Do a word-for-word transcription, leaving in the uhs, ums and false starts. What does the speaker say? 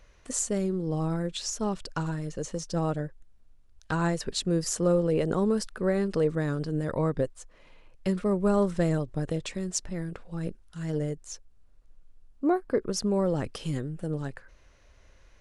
the same large, soft eyes as his daughter, eyes which moved slowly and almost grandly round in their orbits, and were well veiled by their transparent white eyelids. Margaret was more like him than like her.